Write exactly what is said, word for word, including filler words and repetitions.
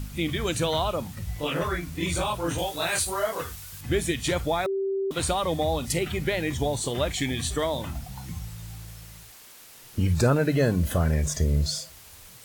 Due until autumn. But hurry, these offers won't last forever. Visit Jeff Wiley Auto Mall and take advantage while selection is strong. You've done it again, finance teams.